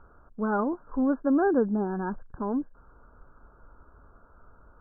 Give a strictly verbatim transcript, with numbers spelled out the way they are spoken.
"Well, who was the murdered man?" asked Holmes.